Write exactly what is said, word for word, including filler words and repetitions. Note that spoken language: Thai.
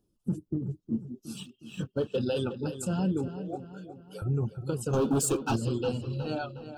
ไม่เป็นไรหรอกนะจ๊ะหนูเดี๋ยวหนูก็จะไม่รู้สึกอะไรแล้ว